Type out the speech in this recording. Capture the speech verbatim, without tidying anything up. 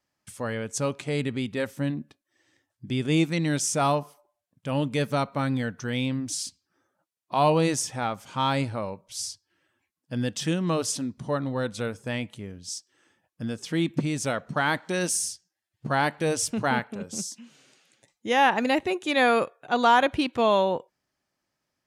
for you. It's okay to be different. Believe in yourself. Don't give up on your dreams. Always have high hopes. And the two most important words are thank yous. And the three P's are practice, practice, practice. Yeah. I mean, I think, you know, a lot of people